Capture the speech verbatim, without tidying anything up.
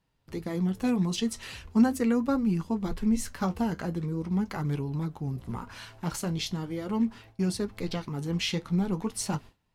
გაიმართა, რომელშიც მონაწილეობა მიიღო ბათუმის ქალთა აკადემიურმა კამერულმა გუნდმა. აღსანიშნავია, რომ იოსებ კეჭაყმაძემ შექმნა როგორც